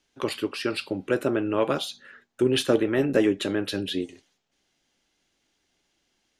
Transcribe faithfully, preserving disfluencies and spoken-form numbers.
construccions completament noves d'un establiment d'allotjament senzill.